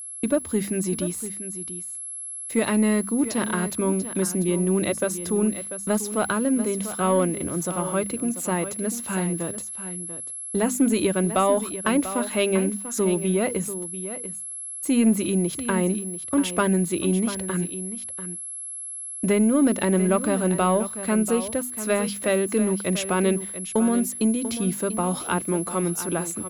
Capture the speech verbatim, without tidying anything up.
Überprüfen Sie dies. Für eine gute Atmung müssen wir nun etwas tun, was vor allem den Frauen in unserer heutigen Zeit missfallen wird. Lassen Sie Ihren Bauch einfach hängen, so wie er ist. Ziehen Sie ihn nicht ein und spannen Sie ihn nicht an. Denn nur mit einem lockeren Bauch kann sich das Zwerchfell genug entspannen, um uns in die tiefe Bauchatmung kommen zu lassen.